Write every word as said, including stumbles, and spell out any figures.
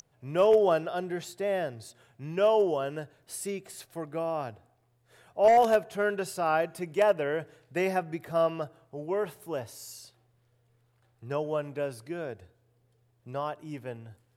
No one understands. No one seeks for God. All have turned aside. Together they have become worthless. No one does good, not even